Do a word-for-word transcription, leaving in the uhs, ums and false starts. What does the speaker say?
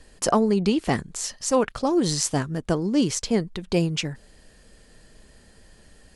It's only defense, so it closes them at the least hint of danger.